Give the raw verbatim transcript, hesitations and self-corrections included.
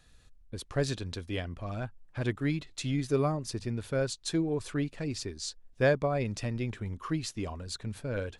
as President of the Empire, had agreed to use the lancet in the first two or three cases, thereby intending to increase the honours conferred.